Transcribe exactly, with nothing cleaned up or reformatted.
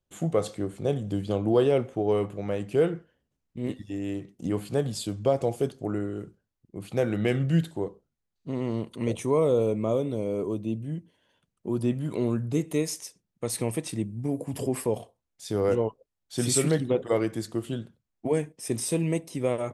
fou parce qu'au final, il devient loyal pour, euh, pour Michael. Mm, Et, et au final, ils se battent en fait pour le, au final, le même but, quoi. mm, mm. Mais tu vois, euh, Mahon, euh, au début, au début, on le déteste parce qu'en fait, il est beaucoup trop fort. C'est vrai. Genre, C'est le c'est seul celui mec qui qui va. peut arrêter Scofield. Ouais, c'est le seul mec qui va